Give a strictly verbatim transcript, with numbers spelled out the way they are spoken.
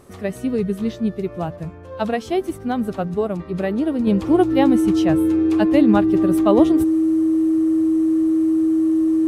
красиво и без лишней переплаты. Обращайтесь к нам за подбором и бронированием тура прямо сейчас. Отель Маркет расположен в